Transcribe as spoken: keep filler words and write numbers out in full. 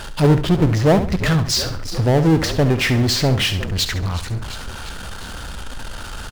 I would keep exact accounts of all the expenditure you sanctioned, Mister Moffat.